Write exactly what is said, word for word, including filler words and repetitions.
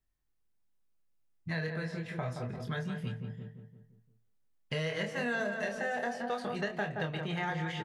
É, depois a gente fala sobre isso, mas enfim. É, essa, era- essa é a situação. E detalhe, também tem reajuste